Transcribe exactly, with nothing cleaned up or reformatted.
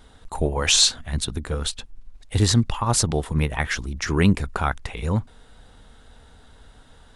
"Course," answered the ghost. "It is impossible for me to actually drink a cocktail."